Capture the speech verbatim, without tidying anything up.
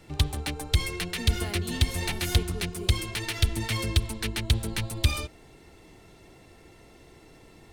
Une valise à ses côtés.